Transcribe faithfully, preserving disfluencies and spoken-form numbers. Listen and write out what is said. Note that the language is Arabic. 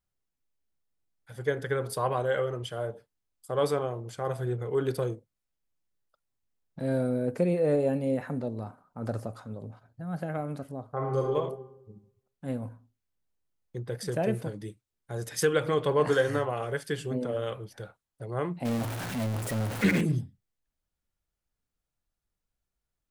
على فكره انت كده بتصعب عليا قوي، انا مش عارف. خلاص انا مش عارف اجيبها، قول لي طيب. آه كري آه يعني حمد الله، عبد الرزاق حمد الله. لا، ما تعرف عبد الرزاق؟ الحمد لله. أيوه. انت كسبت انت في تعرفه. دي. هتتحسب لك نقطه برضه لان ما عرفتش وانت أيوه. قلتها. تمام. أيوه. أيوه تمام.